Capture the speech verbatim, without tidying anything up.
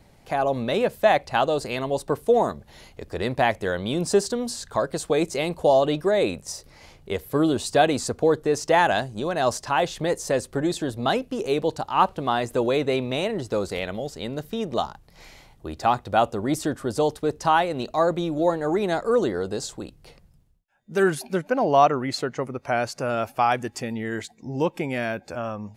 cattle may affect how those animals perform. It could impact their immune systems, carcass weights, and quality grades. If further studies support this data, U N L's Ty Schmidt says producers might be able to optimize the way they manage those animals in the feedlot. We talked about the research results with Ty in the R B Warren Arena earlier this week. There's, there's been a lot of research over the past uh, five to ten years looking at um,